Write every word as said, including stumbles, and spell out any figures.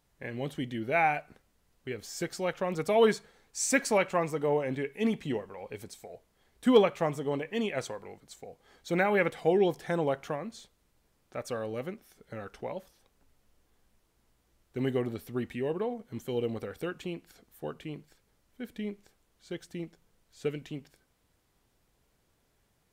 And once we do that, we have six electrons. It's always six electrons that go into any p orbital if it's full. Two electrons that go into any s orbital if it's full. So now we have a total of ten electrons. That's our eleventh and our twelfth. Then we go to the three p orbital and fill it in with our thirteenth, fourteenth, fifteenth, sixteenth, seventeenth,